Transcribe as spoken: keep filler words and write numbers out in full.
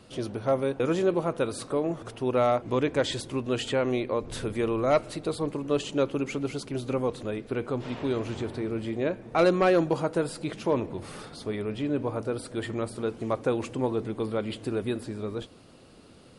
Z Bychawy rodzinę bohaterską, która boryka się z trudnościami od wielu lat i to są trudności natury przede wszystkim zdrowotnej, które komplikują życie w tej rodzinie, ale mają bohaterskich członków swojej rodziny. Bohaterski osiemnastoletni Mateusz, tu mogę tylko zdradzić tyle, więcej zdradzać.